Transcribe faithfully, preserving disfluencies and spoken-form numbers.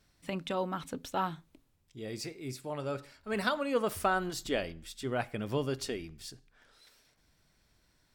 I think Joel Matip's that. Yeah, he's he's one of those. I mean, how many other fans, James, do you reckon, of other teams